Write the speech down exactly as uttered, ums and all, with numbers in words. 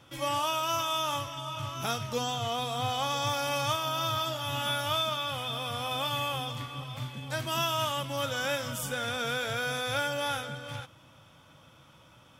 امام الانسان